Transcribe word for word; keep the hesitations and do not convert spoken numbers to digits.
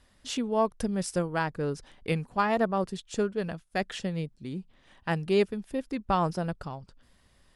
She walked to Mister Raggles, inquired about his children affectionately, and gave him fifty pounds on account.